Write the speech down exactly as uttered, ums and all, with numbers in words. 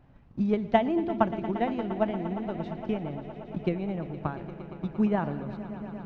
y el talento particular y el lugar en el mundo que ellos tienen y que vienen a ocupar, y cuidarlos.